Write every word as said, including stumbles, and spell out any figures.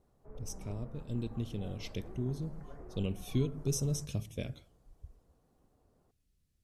Das Kabel endet nicht in einer Steckdose, sondern führt bis in das Kraftwerk.